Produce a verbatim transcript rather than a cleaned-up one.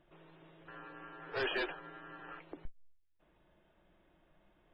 Very soon.